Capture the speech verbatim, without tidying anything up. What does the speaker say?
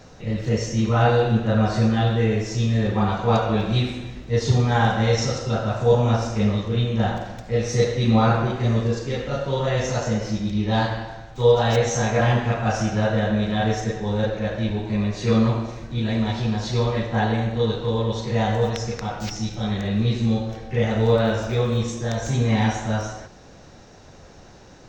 el Festival Internacional de Cine de Guanajuato, el G I F, es una de esas plataformas que nos brinda el séptimo arte y que nos despierta toda esa sensibilidad, toda esa gran capacidad de admirar este poder creativo que menciono y la imaginación, el talento de todos los creadores que participan en el mismo, creadoras, guionistas, cineastas.